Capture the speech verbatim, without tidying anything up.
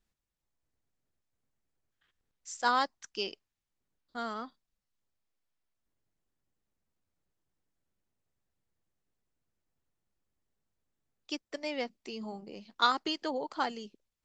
सात के। हाँ। कितने व्यक्ति होंगे? आप ही तो हो खाली।